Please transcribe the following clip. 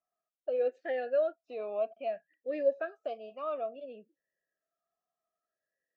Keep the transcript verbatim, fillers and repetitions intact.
哎呦，才有这么久，我天！我以为放生你那么容易，你